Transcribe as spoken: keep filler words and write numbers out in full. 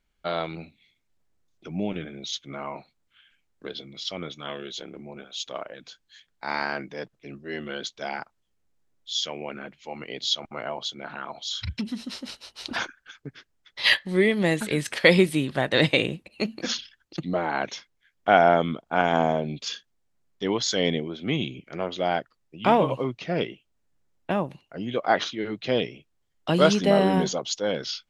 Um, the morning is now risen. The sun has now risen. The morning has started, and there have been rumors that someone had vomited somewhere else in the house. Rumors is crazy, by the way. It's mad. Um, and they were saying it was me, and I was like, "Are you Oh, lot okay? oh, Are you lot actually okay?" are you Firstly, my room the is upstairs.